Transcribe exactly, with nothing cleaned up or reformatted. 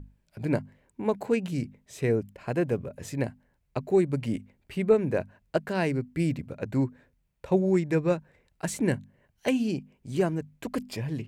ꯑꯗꯨꯅ ꯃꯈꯣꯏꯒꯤ ꯁꯦꯜ ꯊꯥꯗꯗꯕ ꯑꯁꯤꯅ ꯑꯀꯣꯏꯕꯒꯤ ꯐꯤꯕꯝꯗ ꯑꯀꯥꯏꯕ ꯄꯤꯔꯤꯕ ꯑꯗꯨ ꯊꯧꯑꯣꯏꯗꯕ ꯑꯁꯤꯅ ꯑꯩ ꯌꯥꯝꯅ ꯇꯨꯀꯠꯆꯍꯜꯂꯤ꯫